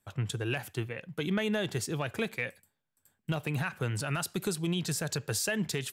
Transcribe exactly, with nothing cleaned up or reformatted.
button to the left of it. But you may notice if I click it, nothing happens, and that's because we need to set a percentage